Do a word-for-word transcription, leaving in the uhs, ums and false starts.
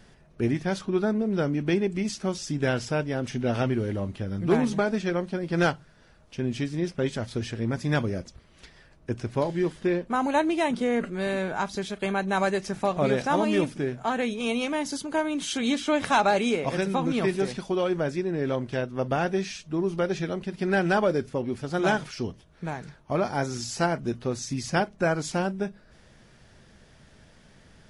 بلیط هست حدوداً نمیدونم یه بین بیست تا سی درصد یه همچین رقمی رو اعلام کردن. دو روز بعدش اعلام کردن که نه چنین چیزی نیست و هیچ افزایش قیمتی نباید اتفاق بیفته. معمولا میگن که افزایش قیمت نباید اتفاق آره بیفته اما میفته. آره یعنی من احساس میکنم این شو... یه شوی خبریه اتفاق میفته. آخه که خود آقای وزیر این اعلام کرد و بعدش دو روز بعدش اعلام کرد که نه نباید اتفاق بیفته، اصلا لغو شد. بله. حالا از صد تا سیصد درصد